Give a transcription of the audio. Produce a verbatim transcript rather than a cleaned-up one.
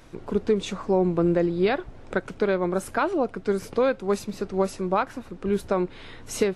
крутым чехлом Бандольер, про который я вам рассказывала, который стоит восемьдесят восемь баксов, и плюс там все